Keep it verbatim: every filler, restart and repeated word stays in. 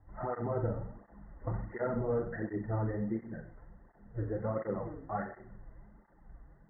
Her mother, of German and Italian descent, is the daughter of artists.